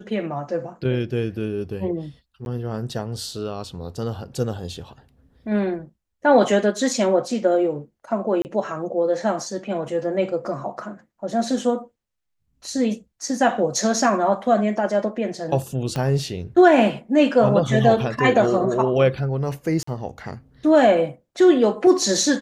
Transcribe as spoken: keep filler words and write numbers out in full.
片嘛，对吧？对对对对对，嗯他们很喜欢僵尸啊什么的，真的很真的很喜欢。嗯，但我觉得之前我记得有看过一部韩国的丧尸片，我觉得那个更好看，好像是说是一是在火车上，然后突然间大家都变哦，成，《釜山行》对，那个哦，我觉得那很好看，对，拍的我我我很好。也看过，那非常好看。对，就有不只是